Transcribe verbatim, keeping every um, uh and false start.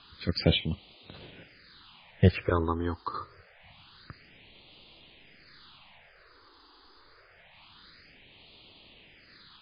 Çok saçma. Hiçbir anlamı yok.